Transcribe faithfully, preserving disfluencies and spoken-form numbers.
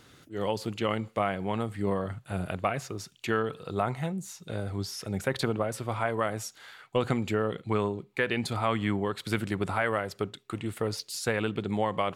We are also joined by one of your uh, advisors, Jur Langhans, uh, who's an executive advisor for Highrise. Welcome, Jur. We'll get into how you work specifically with Highrise, but could you first say a little bit more about